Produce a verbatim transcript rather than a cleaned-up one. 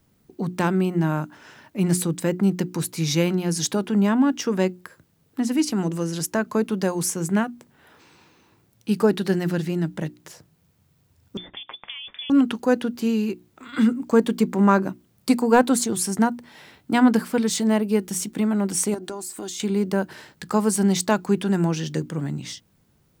оттам и на, и на съответните постижения, защото няма човек, независимо от възрастта, който да е осъзнат и който да не върви напред. Което ти, което ти помага. Ти, когато си осъзнат, няма да хвърляш енергията си, примерно да се ядосваш или да такова за неща, които не можеш да промениш.